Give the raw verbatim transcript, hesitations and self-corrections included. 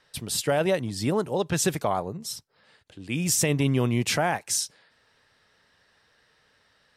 from Australia, New Zealand, or the Pacific Islands, please send in your new tracks.